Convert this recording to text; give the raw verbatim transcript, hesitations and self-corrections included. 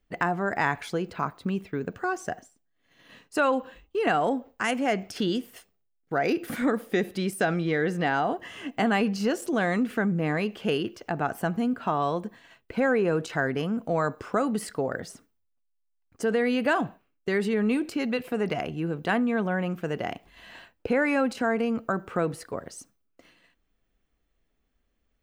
ever actually talked me through the process. So, you know, I've had teeth, right, for fifty some years now. And I just learned from Mary Kate about something called perio-charting or probe scores. So there you go. There's your new tidbit for the day. You have done your learning for the day. Perio-charting or probe scores.